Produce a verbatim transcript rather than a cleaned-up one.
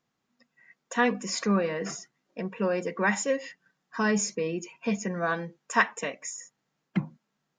Tank destroyers employed aggressive, high-speed hit-and-run tactics.